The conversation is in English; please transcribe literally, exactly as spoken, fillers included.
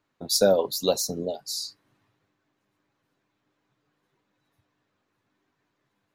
themselves less and less.